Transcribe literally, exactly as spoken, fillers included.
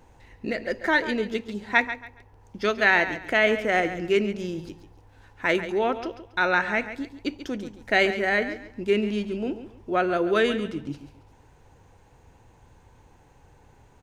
neɗɗo kala ina jogii hak jogaade kayitaaji ngendiiji hay gooto alaa hakke ittude kayitaaji ngendiiji mum walla waylude ɗi